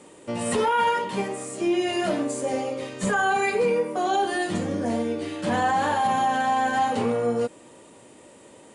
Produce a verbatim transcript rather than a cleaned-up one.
So I can see you and say sorry for the delay. I